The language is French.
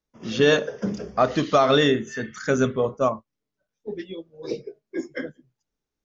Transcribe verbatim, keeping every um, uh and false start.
J'ai à te parler, c'est très important.